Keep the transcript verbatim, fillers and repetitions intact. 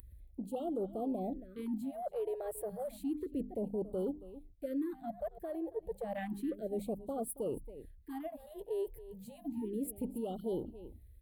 ज्या लोकांना एंजिओएडेमासह शीतपित्त होते त्यांना आपत्कालीन उपचारांची आवश्यकता असते, कारण ही एक जीवघेणी स्थिती आहे.